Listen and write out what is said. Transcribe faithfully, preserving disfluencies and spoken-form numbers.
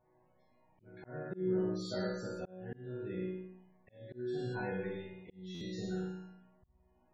Part two starts at the end of the Edgerton Highway in Chitina.